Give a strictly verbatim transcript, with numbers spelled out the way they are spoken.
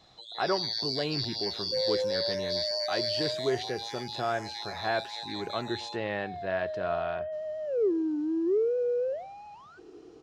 I don't blame people for voicing their opinions. I just wish that sometimes perhaps you would understand that uh,